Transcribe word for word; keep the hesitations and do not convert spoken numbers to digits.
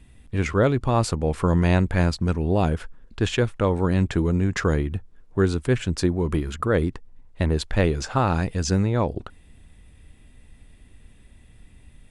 It is rarely possible for a man past middle life to shift over into a new trade where his efficiency will be as great and his pay as high as in the old.